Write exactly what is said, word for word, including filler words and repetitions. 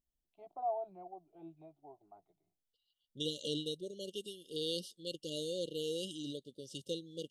¿Qué es para vos el network, el network marketing? Mira, el network marketing es mercadeo de redes y lo que consiste el mercado